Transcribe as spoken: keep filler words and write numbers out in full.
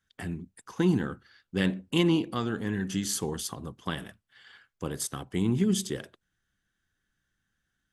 and cleaner than any other energy source on the planet, but it's not being used yet.